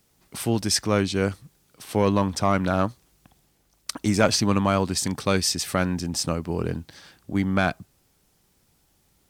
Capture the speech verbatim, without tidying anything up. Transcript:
full disclosure, for a long time now. He's actually one of my oldest and closest friends in snowboarding. We met